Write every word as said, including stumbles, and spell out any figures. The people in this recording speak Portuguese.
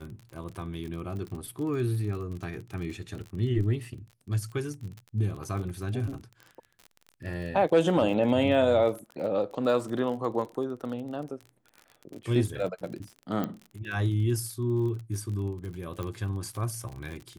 ela tá meio neurada com as coisas e ela não tá, tá meio chateada comigo, enfim. Mas coisas dela, sabe? Eu não fiz nada de errado. É, é coisa de mãe, né? Mãe, as, a, quando elas grilam com alguma coisa também, nada difícil tirar é. da cabeça. Hum. E aí isso, isso do Gabriel tava criando uma situação, né? Que